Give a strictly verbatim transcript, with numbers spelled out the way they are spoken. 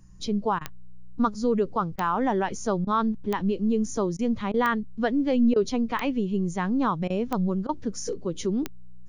Chân quả. Mặc dù được quảng cáo là loại sầu ngon, lạ miệng nhưng sầu riêng Thái Lan vẫn gây nhiều tranh cãi vì hình dáng nhỏ bé và nguồn gốc thực sự của chúng.